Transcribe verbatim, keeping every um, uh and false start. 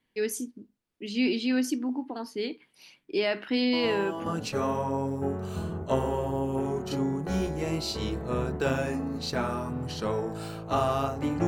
Et aussi, j'y j'y ai aussi beaucoup pensé. Et après, euh, pour- 球，哦，祝你也喜和灯相守，阿里路。